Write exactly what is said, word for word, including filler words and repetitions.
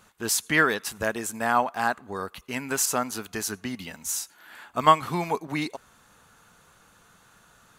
the spirit that is now at work in the sons of disobedience, among whom we